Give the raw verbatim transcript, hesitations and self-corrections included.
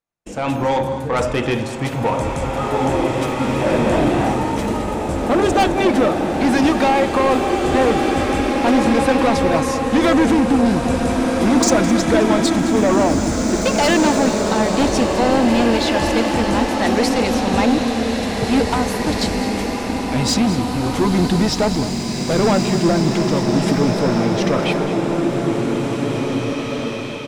Some broke, frustrated street boy. And who's that nigga? He's a new guy called Dave, and he's in the same class with us. Leave everything to me. It looks as this guy wants to fool around. I think I don't know who you are. Dating all male lecturers every month and restaurants for money. You are such a... I see. You're proving to be stubborn. I don't want you to run into trouble if you don't follow my instructions.